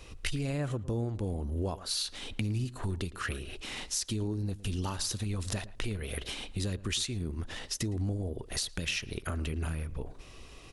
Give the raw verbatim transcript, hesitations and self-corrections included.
Pierre Bourbon was, in an equal degree, skilled in the philosophy of that period, is, I presume, still more especially undeniable.